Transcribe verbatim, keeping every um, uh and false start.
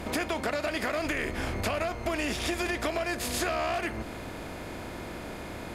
手と体に絡んでタラップに引きずり込まれつつある。